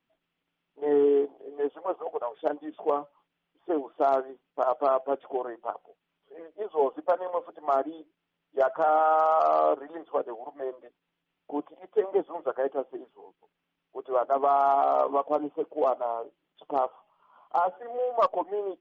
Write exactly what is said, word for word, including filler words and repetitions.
nezvimwe zvinogona kushandiswa seusavi pachikoro ipapo. Izvozvi pane imwe futi mari yakarilinswa nehurumende kuti itenge zvinhu zvakaita seizvozvo kuti vana vakwanise kuwana chikafu. Asi mumakomuniti